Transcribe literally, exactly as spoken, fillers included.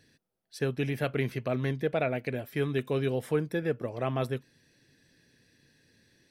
Se utiliza principalmente para la creación de código fuente de programas de